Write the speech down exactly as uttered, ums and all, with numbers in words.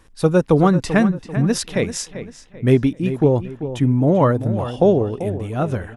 so that the one-tenth in this case may be equal to more than the whole in the other.